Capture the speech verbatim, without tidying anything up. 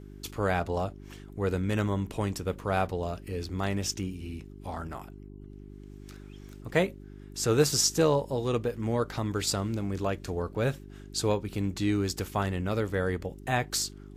parabola, where the minimum point of the parabola is minus dE r naught. Okay, so this is still a little bit more cumbersome than we'd like to work with. So what we can do is define another variable x,